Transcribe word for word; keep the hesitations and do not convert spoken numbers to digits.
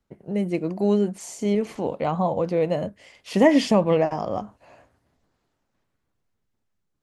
那几个姑子欺负，然后我就有点实在是受不了了。